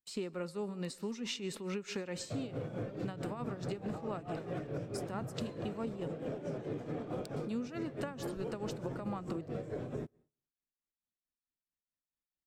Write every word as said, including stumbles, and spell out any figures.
все образованные служащие и служившие России на два враждебных лагеря – статский и военный. Неужели так, что для того, чтобы командовать